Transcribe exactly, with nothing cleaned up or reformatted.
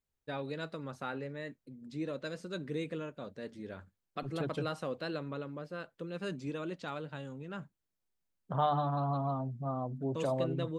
जाओगे ना तो मसाले में जीरा होता है, वैसे तो ग्रे कलर का होता है जीरा। पतला अच्छा अच्छा। पतला सा होता है, लंबा लंबा सा। तुमने फिर जीरा वाले चावल खाए होंगे ना। हाँ हाँ हाँ हाँ हाँ हाँ, वो तो उसके चावल अंदर में। वो